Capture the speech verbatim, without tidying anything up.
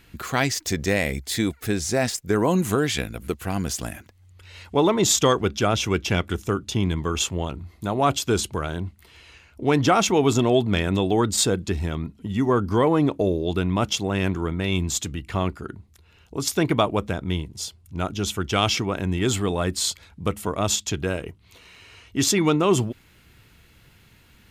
Christ today to possess their own version of the Promised Land? Well, let me start with Joshua chapter thirteen and verse one. Now watch this, Brian. When Joshua was an old man, the Lord said to him, "You are growing old, and much land remains to be conquered." Let's think about what that means, not just for Joshua and the Israelites, but for us today. You see, when those